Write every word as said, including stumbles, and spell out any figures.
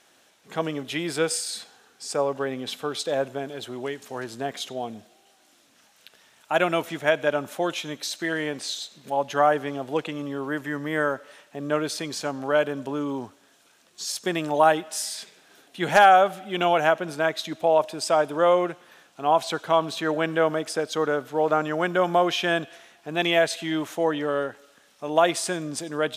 The coming of Jesus, celebrating his first advent as we wait for his next one. I don't know if you've had that unfortunate experience while driving of looking in your rearview mirror and noticing some red and blue spinning lights. If you have, you know what happens next. You pull off to the side of the road. An officer comes to your window, makes that sort of roll down your window motion, and then he asks you for your license and registration.